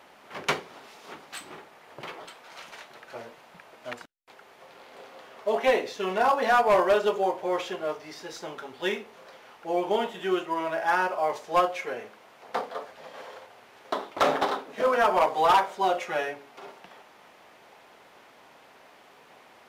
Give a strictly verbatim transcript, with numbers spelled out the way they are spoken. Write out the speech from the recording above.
Cut it. That's it. Okay, so now we have our reservoir portion of the system complete. What we're going to do is we're going to add our flood tray. Here we have our black flood tray.